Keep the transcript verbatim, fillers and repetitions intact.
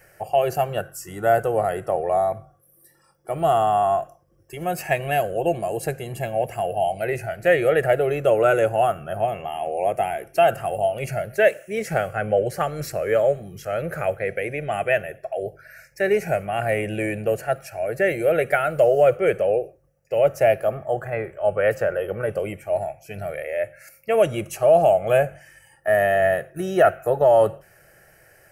開心日子咧都會喺度啦。咁啊點樣稱咧？我都唔係好識點稱。我投降嘅呢場，即係如果你睇到呢度咧，你可能你可能鬧我啦。但係真係投降呢場，即係呢場係冇心水啊！我唔想求其俾啲馬俾人哋賭，即係呢場馬係亂到七彩。即係如果你揀賭，喂，不如賭賭一隻咁 OK， 我俾一隻你，咁你賭葉楚航算後嘅嘢，因為葉楚航咧誒呢日嗰個